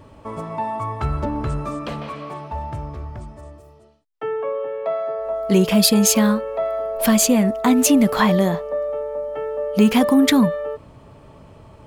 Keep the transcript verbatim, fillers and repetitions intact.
离开喧嚣，发现安静的快乐；离开公众，